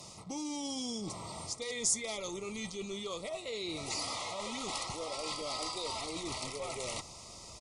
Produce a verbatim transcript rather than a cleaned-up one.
Boo! Stay in Seattle. We don't need you in New York. Hey! How are you? Good. How you doing? I'm good. How are you? I'm good.